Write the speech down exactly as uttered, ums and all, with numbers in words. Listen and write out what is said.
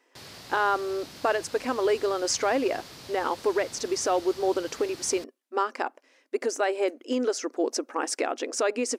Um, but it's become illegal in Australia now for rats to be sold with more than a twenty percent markup because they had endless reports of price gouging. So I guess if